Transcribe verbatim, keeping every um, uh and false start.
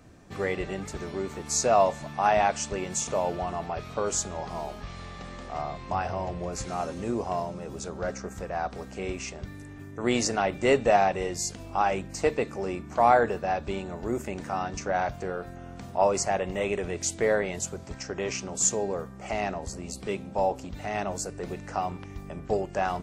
integrated into the roof itself. I actually installed one on my personal home. Uh, my home was not a new home, it was a retrofit application. The reason I did that is I typically, prior to that, being a roofing contractor, always had a negative experience with the traditional solar panels, these big bulky panels that they would come and bolt down